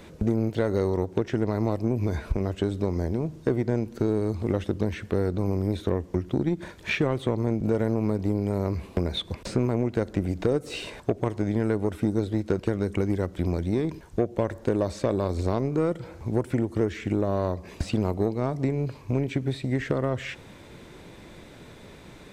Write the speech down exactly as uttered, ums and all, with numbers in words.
din întreaga Europa, cele mai mari nume în acest domeniu. Evident, îl așteptăm și pe domnul ministru al culturii și alți oameni de renume din UNESCO. Sunt mai multe activități, o parte din ele vor fi găzduite chiar de clădirea primăriei, o parte la sala Zander, vor fi lucrări și la sinagoga din municipiul Sighișoara.